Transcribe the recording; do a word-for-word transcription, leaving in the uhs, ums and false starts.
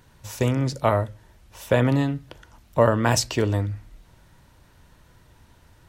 things are feminine or masculine.